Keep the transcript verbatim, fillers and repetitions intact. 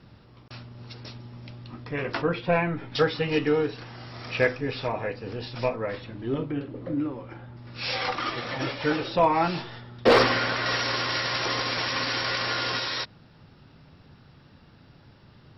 Okay, the first time, first thing you do is check your saw height. Is this about right? It's going to be a little bit lower. Just turn the saw on.